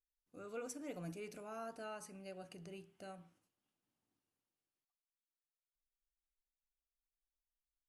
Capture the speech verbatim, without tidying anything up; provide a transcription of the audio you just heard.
Eh, Volevo sapere come ti eri trovata, se mi dai qualche dritta.